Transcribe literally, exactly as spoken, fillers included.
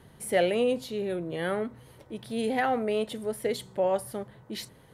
excelente reunião e que realmente vocês possam estar